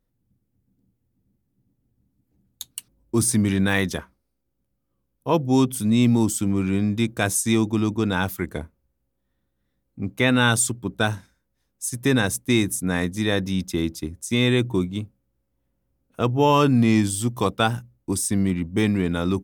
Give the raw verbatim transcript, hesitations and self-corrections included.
Osimiri Niger. Ọ bụ otu n'ime osimiri ndị kasị ogologo n'Africa, nke na-asụpụta site na steeti Nigeria dị iche iche tinyere Kogi, ebe ọ na-ezukọta osimiri Benue na Lokoja.